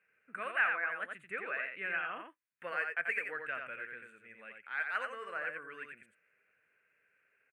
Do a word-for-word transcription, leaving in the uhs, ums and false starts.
go that way. I'll let you do it, you know? But I, I think it worked out better because, I mean, like, I, I don't know that I ever really can